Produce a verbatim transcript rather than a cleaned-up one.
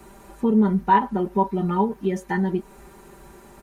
Formen part del Poble Nou i estan habitats.